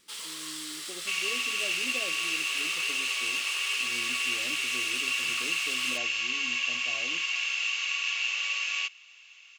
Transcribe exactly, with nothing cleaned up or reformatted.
E então vocês viram que ele vai vir no Brasil ano que vem pra fazer show. No início do ano, fevereiro, vai fazer dois shows no Brasil, em São Paulo.